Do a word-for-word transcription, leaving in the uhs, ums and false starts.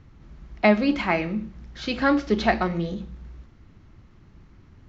every time she comes to check on me